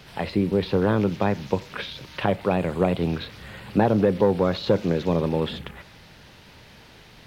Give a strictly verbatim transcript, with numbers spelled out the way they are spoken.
I see we're surrounded by books, typewriter writings. Madame de Beauvoir certainly is one of the most